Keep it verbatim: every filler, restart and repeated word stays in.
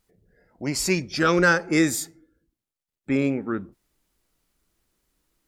We see Jonah is being rebuked.